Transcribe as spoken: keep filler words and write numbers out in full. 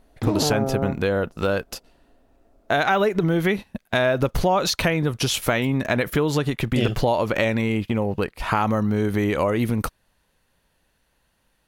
call the sentiment there that uh, I like the movie. Uh, the plot's kind of just fine, and it feels like it could be yeah. the plot of any, you know, like Hammer movie or even